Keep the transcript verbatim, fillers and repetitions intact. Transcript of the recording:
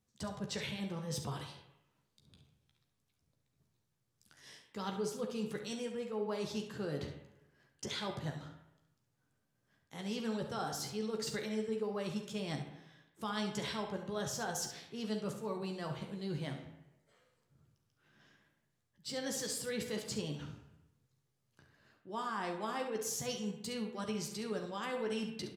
Don't put your hand on his body. God was looking for any legal way he could to help him. And even with us, he looks for any legal way he can find to help and bless us even before we know him, knew him. Genesis three fifteen. Why? Why would Satan do what he's doing? Why would he do,